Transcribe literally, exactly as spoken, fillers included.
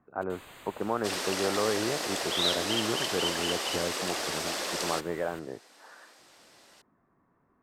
a los Pokémones, pues yo lo veía y pues uno era niño, pero uno ya quedaba como que era un poquito más de grande.